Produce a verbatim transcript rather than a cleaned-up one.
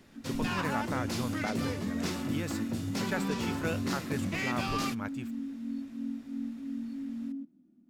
După cum relata John Baldwin de la S B S, această cifră a crescut la aproximativ